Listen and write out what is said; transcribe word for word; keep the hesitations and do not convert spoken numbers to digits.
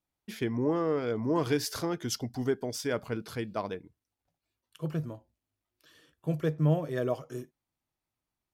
est moins, moins restreint que ce qu'on pouvait penser après le trade d'Harden. Complètement. Complètement. Et alors, euh,